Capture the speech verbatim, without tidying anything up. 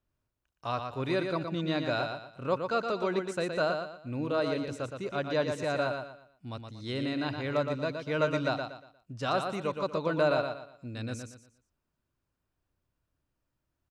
ಆ ಕೊರಿಯರ್ ಕಂಪ್ನಿನ್ಯಾಗ ರೊಕ್ಕ ತಗೊಳ್ಳಿಕ್ ಸಹಿತ ನೂರ ಎಂಟು ಸರ್ತಿ ಅಡ್ಯಾಡಿಸ್ಯಾರ. ಮತ್ ಏನೇನ ಹೇಳೋದಿಲ್ಲ ಕೇಳೋದಿಲ್ಲ, ಜಾಸ್ತಿ ರೊಕ್ಕ ತಗೊಂಡಾರ. ನೆನಸ್